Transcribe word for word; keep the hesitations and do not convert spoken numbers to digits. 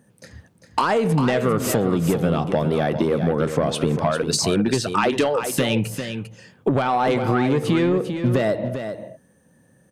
I've never I've fully never given fully up on the idea of Morgan Frost being part of this team because I don't think, while I agree with you that